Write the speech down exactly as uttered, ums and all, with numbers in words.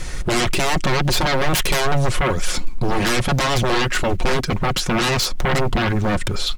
When you count the representative count of the fourth, only half a day's march from the point at which the last supporting party left us.